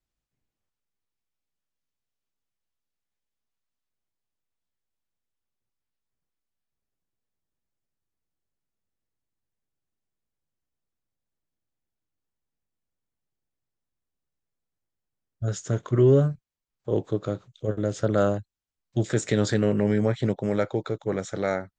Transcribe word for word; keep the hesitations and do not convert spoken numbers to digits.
¿Pasta cruda o Coca-Cola salada? Uf, es que no sé, no, no me imagino como la Coca-Cola salada.